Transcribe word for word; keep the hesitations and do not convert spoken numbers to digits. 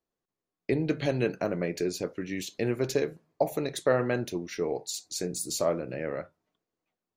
Independent animators have produced innovative, often experimental shorts since the silent era.